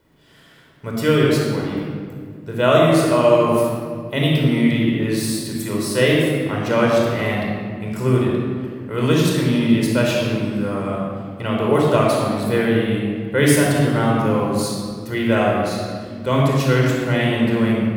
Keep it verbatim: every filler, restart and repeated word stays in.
Material supporting. The values of any community is to feel safe, unjudged, and included. A religious community, especially the you know the Orthodox one, is very very centered around those three values. Going to church, praying, and doing